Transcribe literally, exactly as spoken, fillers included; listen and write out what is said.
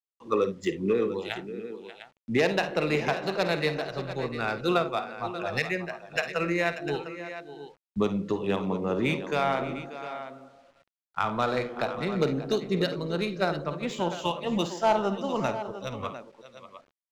Kalau jin dulu ya, dia tidak terlihat itu karena dia tidak sempurna, itulah Pak, makanya dia tidak terlihat Bu. Bentuk yang mengerikan, ah, malaikat ini bentuk tidak mengerikan, tapi sosoknya besar tentu menakutkan Pak.